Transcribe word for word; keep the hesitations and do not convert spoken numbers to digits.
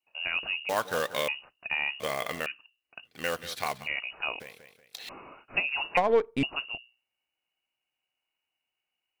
marker of uh, America, America's Top Fame. Follow